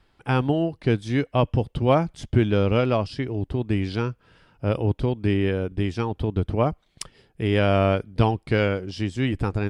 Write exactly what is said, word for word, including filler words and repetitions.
amour que Dieu a pour toi, tu peux le relâcher autour des gens, euh, autour des, euh, des gens autour de toi. Et euh, donc, euh, Jésus est en train